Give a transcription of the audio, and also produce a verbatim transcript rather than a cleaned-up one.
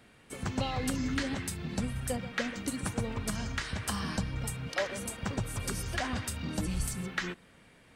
На луне загадать три слова, а потом забыть быстро. Здесь мы